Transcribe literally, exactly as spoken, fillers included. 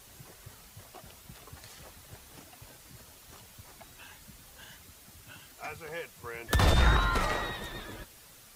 Eyes ahead, friend.